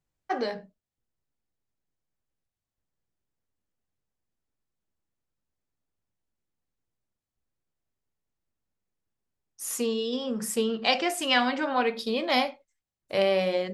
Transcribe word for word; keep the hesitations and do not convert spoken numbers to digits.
Nada. Sim, sim. É que assim, aonde eu moro aqui, né?